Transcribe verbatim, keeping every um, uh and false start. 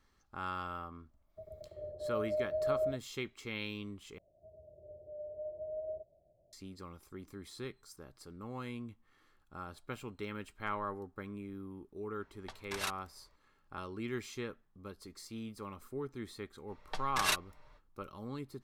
Um, so he's got toughness, shape change. Succeeds on a three through six. That's annoying. Uh, special damage power will bring you order to the chaos. Uh, leadership, but succeeds on a four through six, or prob, but only to